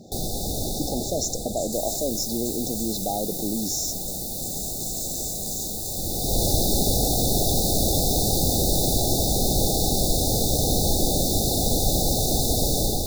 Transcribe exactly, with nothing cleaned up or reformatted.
He confessed about the offense during interviews by the police.